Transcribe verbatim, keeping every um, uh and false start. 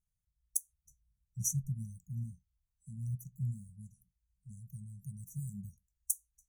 Esatu bya yakola ebyakikola ebiri nankananka ne kyenda.